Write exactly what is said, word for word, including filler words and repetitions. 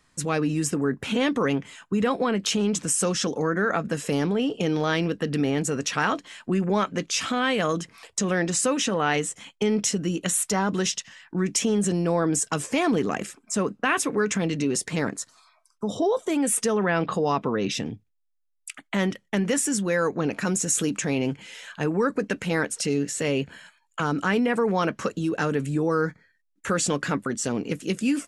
is why we use the word pampering. We don't want to change the social order of the family in line with the demands of the child. We want the child to learn to socialize into the established routines and norms of family life. So that's what we're trying to do as parents. The whole thing is still around cooperation. And, and this is where, when it comes to sleep training, I work with the parents to say, um, I never want to put you out of your personal comfort zone. If if you